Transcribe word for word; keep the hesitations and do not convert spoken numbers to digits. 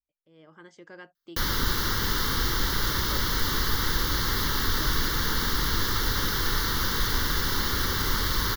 えー、お話を伺っていく。